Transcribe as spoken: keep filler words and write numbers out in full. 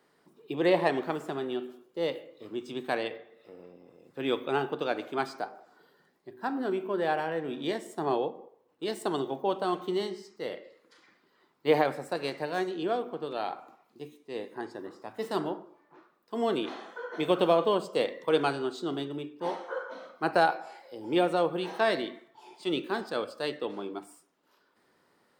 イブレハイも神様によって導かれ、取り行うことができました。神の御子であられるイエス様を、イエス様のご降誕を記念して、礼拝を捧げ、互いに祝うことができて感謝でした。今朝も共に御言葉を通して、これまでの主の恵みと、また御業を振り返り、主に感謝をしたいと思います。